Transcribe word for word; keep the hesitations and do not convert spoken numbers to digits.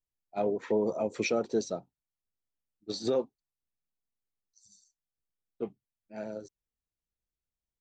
او في او في شهر تسعة. بالظبط. طب آه،